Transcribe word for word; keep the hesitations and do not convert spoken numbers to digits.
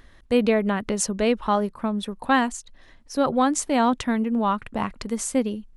They dared not disobey Polychrome's request, so at once they all turned and walked back to the city.